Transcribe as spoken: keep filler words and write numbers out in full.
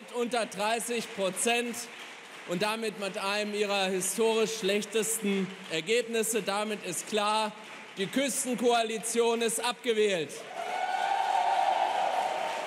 unter dreißig Prozent und damit mit einem ihrer historisch schlechtesten Ergebnisse. Damit ist klar, die Küstenkoalition ist abgewählt.